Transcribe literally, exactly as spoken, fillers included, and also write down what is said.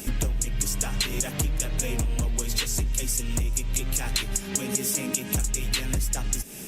You don't need to stop it. I keep that blade on my waist just in case a nigga get cocky. When his hand get cocked, they yelling, stop it.